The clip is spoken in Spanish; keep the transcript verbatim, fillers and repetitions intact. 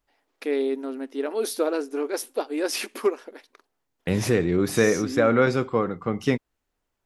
que nos metiéramos todas las drogas habidas y por haber. En serio, ¿usted, usted Sí. habló eso con, con quién?